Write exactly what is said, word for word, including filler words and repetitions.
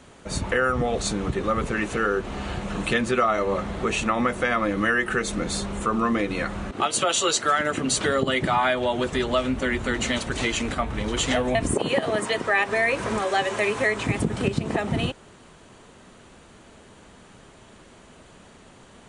Aaron Walton with the eleven thirty-third from Kensett, Iowa, wishing all my family a Merry Christmas from Romania. I'm Specialist Griner from Spirit Lake, Iowa with the eleven thirty-third Transportation Company, wishing everyone... F C Elizabeth Bradbury from the eleven thirty-third Transportation Company.